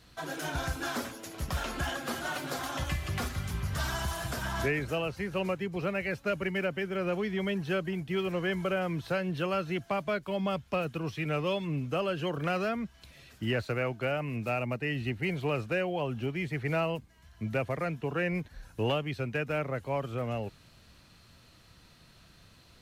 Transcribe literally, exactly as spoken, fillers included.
Des de les sis del matí posant aquesta primera pedra d'avui, diumenge vint-i-u de novembre, amb Sant Gelasi Papa com a patrocinador de la jornada. I ja sabeu que d'ara mateix i fins les deu, el judici final de Ferran Torrent, la Vicenteta, records amb el...